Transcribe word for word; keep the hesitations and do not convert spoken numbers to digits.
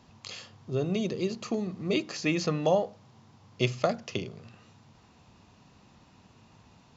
The need is to make this more effective.